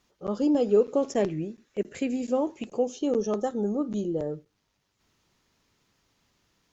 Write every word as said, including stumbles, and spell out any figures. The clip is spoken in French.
Henri Maillot, quant à lui, est pris vivant puis confié aux gendarmes mobiles.